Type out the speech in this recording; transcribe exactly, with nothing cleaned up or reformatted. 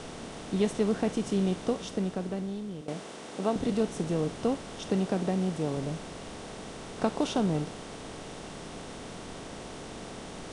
Если вы хотите иметь то, что никогда не имели, вам придется делать то, что никогда не делали. Коко Шанель.